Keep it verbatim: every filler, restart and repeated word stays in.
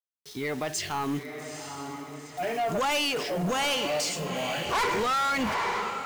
Here, but um. Wait, wait! Learn.